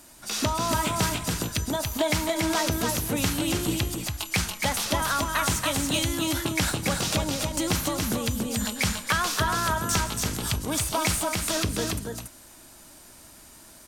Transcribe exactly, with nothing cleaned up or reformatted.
Responsibility.